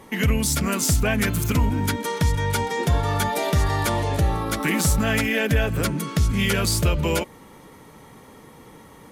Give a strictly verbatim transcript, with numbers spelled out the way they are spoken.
Грустно станет вдруг, ты знай, я рядом, я с тобой.